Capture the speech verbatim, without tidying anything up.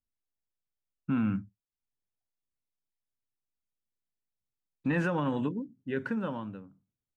Hmm. Ne zaman oldu bu? Yakın zamanda mı?